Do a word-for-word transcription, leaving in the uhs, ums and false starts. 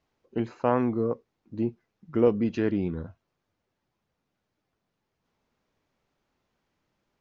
Il fango di globigerina.